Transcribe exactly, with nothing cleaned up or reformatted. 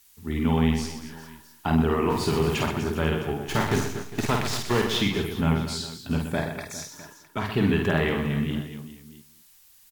Renoise, and there are lots of other trackers available. Trackers, it's like a spreadsheet of notes and effects. Back in the day on the Amiga,